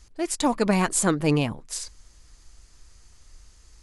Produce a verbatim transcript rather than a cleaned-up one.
Let's talk about something else.